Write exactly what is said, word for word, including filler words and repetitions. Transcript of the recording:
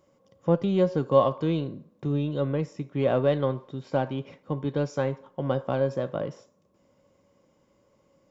Forty years ago, after doing, doing a maths degree, I went on to study computer science on my father's advice.